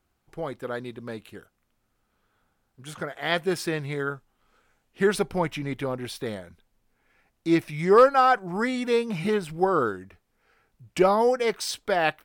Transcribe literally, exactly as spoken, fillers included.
point that I need to make here. I'm just going to add this in here. Here's the point you need to understand. If you're not reading his word, don't expect